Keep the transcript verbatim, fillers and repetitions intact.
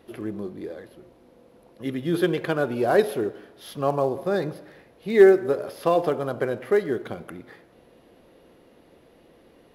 to remove the icer. If you use any kind of de-icer, snow melt things, here the salts are going to penetrate your concrete.